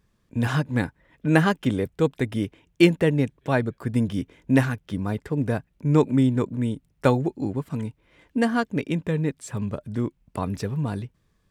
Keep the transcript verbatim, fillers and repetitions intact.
ꯅꯍꯥꯛꯅ ꯅꯍꯥꯛꯀꯤ ꯂꯦꯞꯇꯣꯞꯇꯒꯤ ꯏꯟꯇꯔꯅꯦꯠ ꯄꯥꯏꯕ ꯈꯨꯗꯤꯡꯒꯤ ꯅꯍꯥꯛꯀꯤ ꯃꯥꯏꯊꯣꯡꯗ ꯅꯣꯛꯃꯤ-ꯅꯣꯛꯃꯤ ꯇꯧꯕ ꯎꯕ ꯐꯪꯉꯤ꯫ ꯅꯍꯥꯛꯅ ꯏꯟꯇꯔꯅꯦꯠ ꯁꯝꯕ ꯑꯗꯨ ꯄꯥꯝꯖꯕ ꯃꯥꯜꯂꯤ꯫